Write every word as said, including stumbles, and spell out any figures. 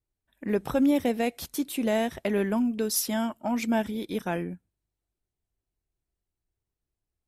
Le premier évêque titulaire est le languedocien Ange-Marie Hiral.